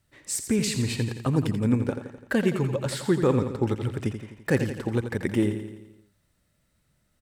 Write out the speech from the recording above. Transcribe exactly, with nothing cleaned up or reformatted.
Space mission ꯑꯃꯒꯤ ꯃꯅꯨꯡꯗ ꯀꯔꯤꯒꯨꯝꯕ ꯑꯁꯣꯏꯕ ꯑꯃ ꯊꯣꯛꯂꯛꯂꯕꯗꯤ ꯀꯔꯤ ꯊꯣꯛꯂꯛꯀꯗꯒꯦ?